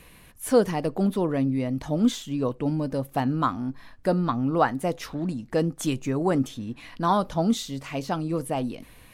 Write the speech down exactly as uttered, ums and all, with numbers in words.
测台的工作人员同时有多么的繁忙跟忙乱，在处理跟解决问题，然后同时台上又在演。